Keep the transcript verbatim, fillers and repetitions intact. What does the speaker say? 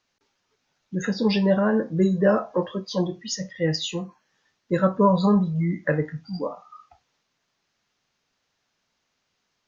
De façon générale, Beida entretient depuis sa création des rapports ambigus avec le pouvoir.